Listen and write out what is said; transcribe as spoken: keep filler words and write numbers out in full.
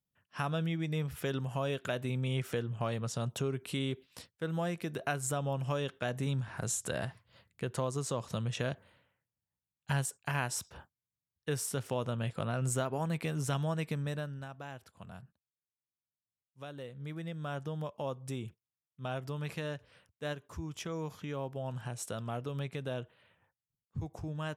همه میبینیم فیلم های قدیمی، فیلم های مثلا ترکی، فیلم هایی که از زمان های قدیم هسته که تازه ساخته میشه، از اسب استفاده میکنن، زبانی که زمانی که میرن نبرد کنن. ولی میبینیم مردم عادی، مردمی که در کوچه و خیابان هستن، مردمی که در حکومت